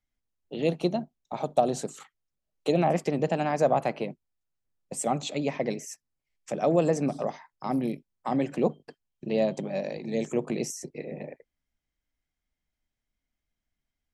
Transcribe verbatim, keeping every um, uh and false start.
غير كده احط عليه صفر. كده انا عرفت ان الداتا اللي انا عايز ابعتها كام، بس ما عملتش اي حاجه لسه. فالاول لازم اروح اعمل اعمل كلوك، اللي هي تبقى اللي هي الكلوك الاس